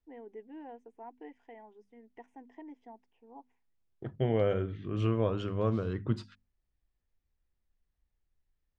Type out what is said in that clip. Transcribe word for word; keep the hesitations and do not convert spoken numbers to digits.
Mais au début, euh, ça c'est un peu effrayant. Je suis une personne très méfiante, tu vois. Ouais, je, je vois, je vois, mais écoute.